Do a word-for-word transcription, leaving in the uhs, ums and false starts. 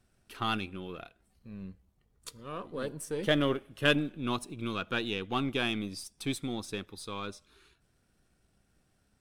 Can't ignore that. Mm. All right, wait and see. Cannot, cannot ignore that. But yeah, one game is too small a sample size.